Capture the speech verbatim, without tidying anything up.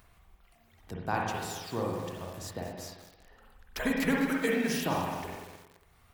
The Badger strode up the steps. Take him inside.